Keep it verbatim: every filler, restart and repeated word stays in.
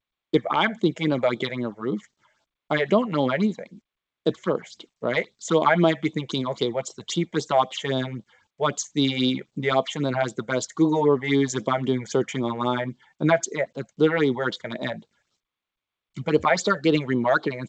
If I'm thinking about getting a roof, I don't know anything at first, right? So I might be thinking, okay, what's the cheapest option? What's the the option that has the best Google reviews if I'm doing searching online? And that's it. That's literally where it's going to end. But if I start getting remarketing, and